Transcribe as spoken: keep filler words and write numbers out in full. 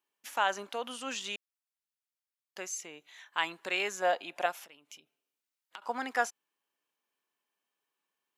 fazem todos os dias acontecer, a empresa ir para frente. A comunicação